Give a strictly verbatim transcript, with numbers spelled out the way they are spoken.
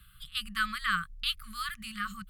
एकदा मला एक वर दिला होता.